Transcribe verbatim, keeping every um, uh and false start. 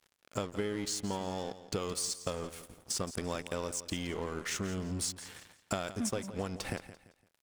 a very small dose of something like L S D or shrooms, uh, it's like one tenth.